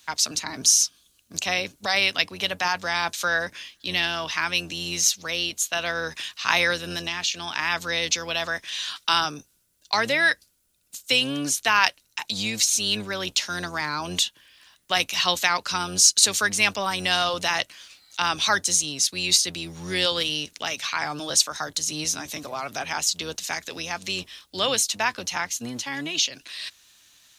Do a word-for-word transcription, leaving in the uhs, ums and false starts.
rap sometimes. Okay, right? Like we get a bad rap for, you know, having these rates that are higher than the national average or whatever. Um, are there things that you've seen really turn around, like health outcomes? So, for example, I know that um, heart disease, we used to be really like high on the list for heart disease. And I think a lot of that has to do with the fact that we have the lowest tobacco tax in the entire nation.